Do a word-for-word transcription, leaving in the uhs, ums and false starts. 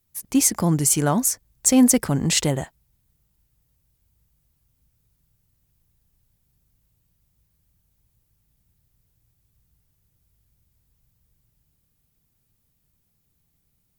dix Sekunden Silence, zehn Sekunden Stille.